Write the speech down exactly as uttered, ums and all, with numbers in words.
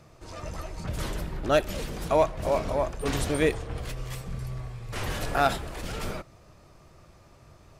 Nein. Aua, aua, aua. Und es mir weh. Ah.